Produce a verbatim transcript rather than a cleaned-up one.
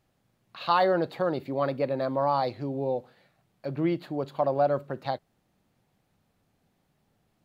hire an attorney if you want to get an M R I who will agree to what's called a letter of protection.